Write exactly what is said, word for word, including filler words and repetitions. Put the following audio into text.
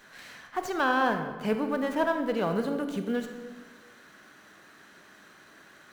하지만 대부분의 사람들이 어느 정도 기분을